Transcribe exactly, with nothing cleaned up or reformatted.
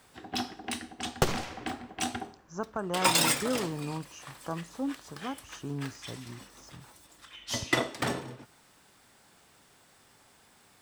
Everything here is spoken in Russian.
Заполярные белые ночи, там солнце вообще не садится.